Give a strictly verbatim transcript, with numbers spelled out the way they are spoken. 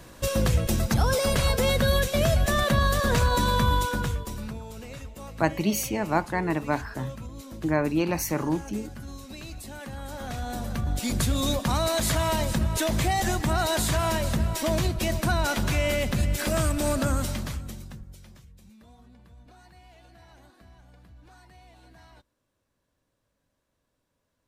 Patricia Vaca Narvaja, Gabriela Cerruti,